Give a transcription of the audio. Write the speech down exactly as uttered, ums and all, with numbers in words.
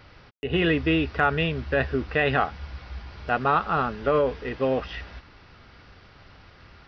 Hili kamin behu keha. Tamaan lo evosh.